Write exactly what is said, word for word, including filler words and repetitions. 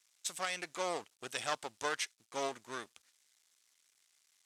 diversify into gold with the help of Birch Gold Group.